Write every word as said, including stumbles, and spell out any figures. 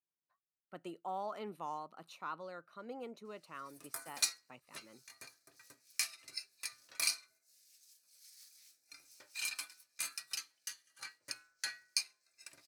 but they all involve a traveler coming into a town beset by famine.